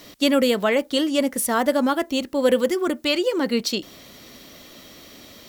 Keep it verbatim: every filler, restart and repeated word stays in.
என்னுடைய வழக்கில் எனக்கு சாதகமாக தீர்ப்பு வருவது ஒரு பெரிய மகிழ்ச்சி.